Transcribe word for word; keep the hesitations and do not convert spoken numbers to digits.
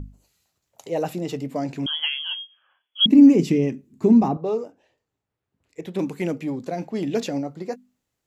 e alla fine c'è tipo anche un... Invece con Bubble è tutto un pochino più tranquillo, c'è un'applicazione